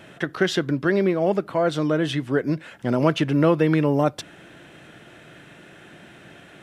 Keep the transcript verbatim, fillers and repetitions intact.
Chris have been bringing me all the cards and letters you've written, and I want you to know they mean a lot to